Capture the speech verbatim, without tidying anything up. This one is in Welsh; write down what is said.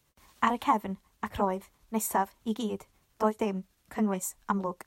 Ar y cefn ac roedd, nesaf i gyd, doedd dim cynnwys amlwg.